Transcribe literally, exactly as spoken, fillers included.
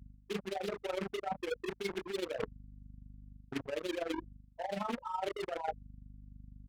इस वाले पॉइंट के बाद कितनी डिग्री हो जाएगी, बढ़ जाएगी। और हम आर के बढ़ा